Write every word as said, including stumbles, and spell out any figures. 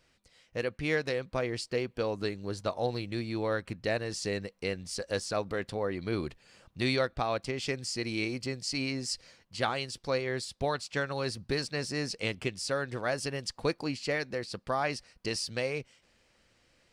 It appeared the Empire State Building was the only New York denizen in a celebratory mood. New York politicians, city agencies, Giants players, sports journalists, businesses, and concerned residents quickly shared their surprise, dismay,